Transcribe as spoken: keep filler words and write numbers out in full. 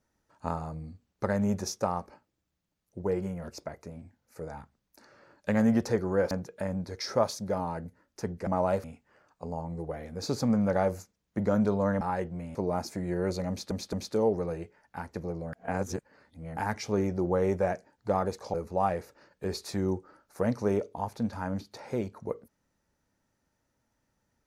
Um, but I need to stop waiting or expecting for that. And I need to take a risk and, and to trust God to guide my life along the way. And this is something that I've begun to learn and guide me for the last few years, and I'm, st I'm still really actively learning as it. Actually, the way that God has called of life is to, frankly, oftentimes take what